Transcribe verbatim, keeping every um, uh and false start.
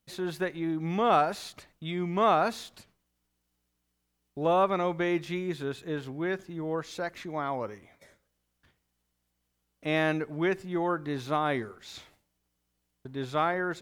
says that you must, you must love and obey Jesus is with your sexuality and with your desires. The desires